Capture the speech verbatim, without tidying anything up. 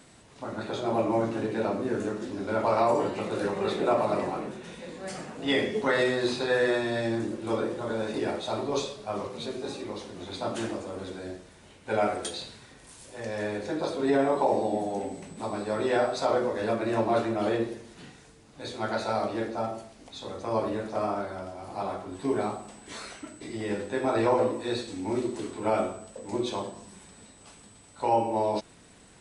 Bueno, es que sonaba el móvil, creí que era mío, yo me lo he apagado, entonces digo, pero es que lo he apagado mal. Bien, pues eh, lo, de, lo que decía, saludos a los presentes y los que nos están viendo a través de, de las redes. Eh, el Centro Asturiano, como la mayoría sabe, porque ya han venido más de una vez, es una casa abierta, sobre todo abierta a, a la cultura, y el tema de hoy es muy cultural, mucho, como